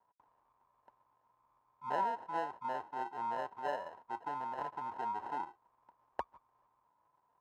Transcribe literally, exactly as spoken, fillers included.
Menace lives mostly in Northwest between the mountains and the sea.